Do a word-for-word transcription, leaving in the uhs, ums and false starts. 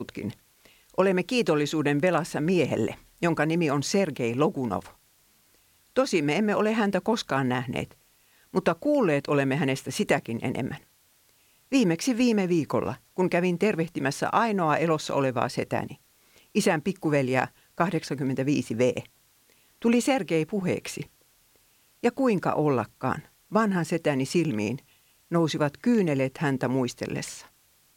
tutkin. Olemme kiitollisuuden velassa miehelle, jonka nimi on Sergei Logunov. Tosi me emme ole häntä koskaan nähneet, mutta kuulleet olemme hänestä sitäkin enemmän. Viimeksi viime viikolla, kun kävin tervehtimässä ainoa elossa olevaa setäni, isän pikkuveliä kahdeksankymmentäviisi vuotias, tuli Sergei puheeksi. Ja kuinka ollakaan, vanhan setäni silmiin nousivat kyyneleet häntä muistellessa.